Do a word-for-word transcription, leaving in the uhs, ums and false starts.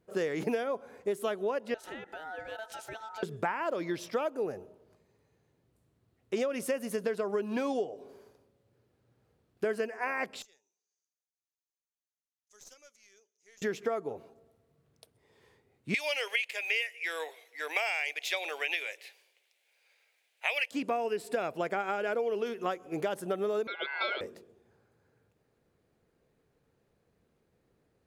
there, you know? It's like, what just happened? This battle, you're struggling. And you know what he says? He says there's a renewal. There's an action. For some of you, here's your struggle. You want to recommit your, your mind, but you don't want to renew it. I want to keep all this stuff. Like, I, I, I don't want to lose. Like, and God said, no, no, no, let me do it.